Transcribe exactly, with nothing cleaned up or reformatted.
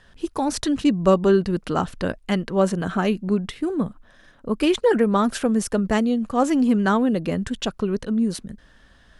He constantly bubbled with laughter and was in a high good humor, occasional remarks from his companion causing him now and again to chuckle with amusement.